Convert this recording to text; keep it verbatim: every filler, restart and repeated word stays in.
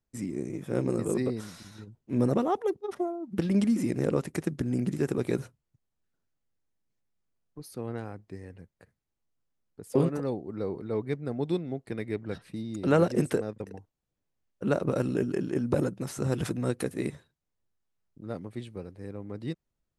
يعني فاهم انا ب... ب... بزين بزين. ما انا بلعب لك بقى ف- بالانجليزي، يعني هي لو هتتكتب بالانجليزي هتبقى كده. بص هو انا هعديها لك، بس هو انا وانت، لو لو لو جبنا مدن ممكن اجيب لك في لا لا مدينة انت، اسمها ذا. لا بقى ال... ال... ال- البلد نفسها اللي في دماغك كانت ايه؟ لا مفيش بلد، هي لو مدينة